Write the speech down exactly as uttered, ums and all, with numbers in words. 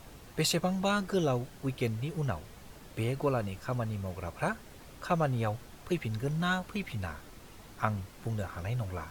बेसेबांबा गोलाव उइकेन्डनि उनाव बे गलानि खामानि मावग्राफ्रा खामानियाव फैफिनगोन ना फैफिना आं बुंनो हानाय नंला।